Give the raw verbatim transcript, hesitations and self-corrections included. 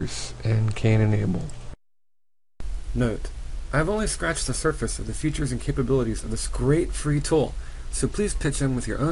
and can enable. Note: I've only scratched the surface of the features and capabilities of this great free tool, so please pitch in with your own